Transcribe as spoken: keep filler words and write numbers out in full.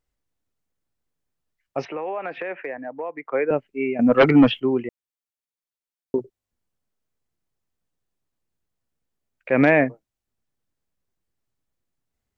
اصل هو انا شايف يعني ابوها بيقيدها في ايه؟ يعني الراجل مشلول يعني. كمان.